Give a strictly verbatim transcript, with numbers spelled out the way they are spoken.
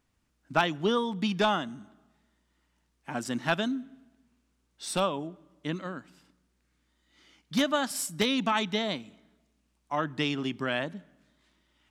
Thy will be done, as in heaven, so in earth. Give us day by day our daily bread,